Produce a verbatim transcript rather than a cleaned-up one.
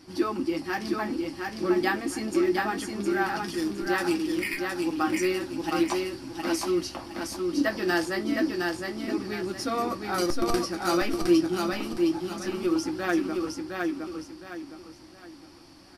byo mu gihe ntari ngo ryame sinzira ryabanje kuzura byabiriye byabiriye banze buhanze hasuri hasuri ndabyo nazanye ndabyo nazanye urwibutso abayifudingi abayifudingi n'ubuyobozi bwayo bwakoze bwayo bwakoze bwayo